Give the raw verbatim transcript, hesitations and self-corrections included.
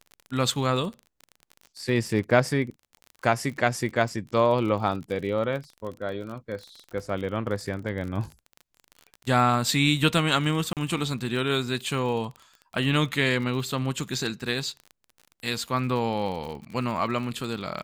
¿Lo has jugado? Sí, sí, casi, casi, casi, casi todos los anteriores, porque hay unos que, s- que salieron reciente que no. Ya, sí, yo también, a mí me gustan mucho los anteriores. De hecho, hay uno que me gusta mucho que es el tres. Es cuando, bueno, habla mucho de la